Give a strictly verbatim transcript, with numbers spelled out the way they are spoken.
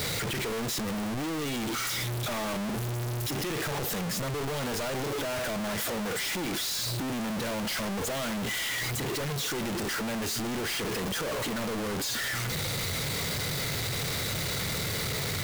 particular incident really um, it did a couple things. Number one, as I look back on my former chiefs, Booty Mandel and Sean Levine, it demonstrated the tremendous leadership they took. In other words,